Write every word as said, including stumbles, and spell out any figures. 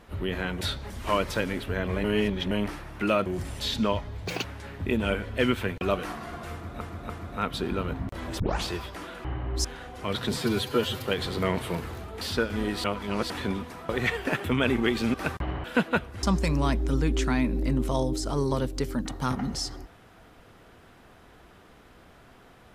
We handle pyrotechnics, we handle engineering, blood, snot, you know, everything. I love it. I absolutely love it. It's massive. I would consider special effects as an art form. It certainly is, you know, can, for many reasons. Something like the Loot Train involves a lot of different departments.